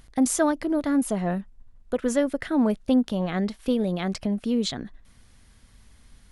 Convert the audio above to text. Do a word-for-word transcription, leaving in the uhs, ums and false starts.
and so I could not answer her, but was overcome with thinking and feeling and confusion.